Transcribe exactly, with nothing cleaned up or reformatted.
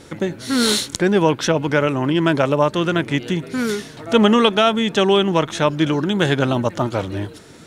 ਕਹਿੰਦੇ ਵਰਕਸ਼ਾਪ ਵਗੈਰਾ ਲਾਉਣੀ ਹੈ। ਮੈਂ ਗੱਲਬਾਤ ਉਹਦੇ ਨਾਲ ਕੀਤੀ ਤੇ ਮੈਨੂੰ ਲੱਗਾ ਵੀ ਚਲੋ ਇਹਨੂੰ ਵਰਕਸ਼ਾਪ ਦੀ ਲੋੜ ਨਹੀਂ, ਵੈਸੇ ਗੱਲਾਂ ਬਾਤਾਂ ਕਰਦੇ ਹਾਂ।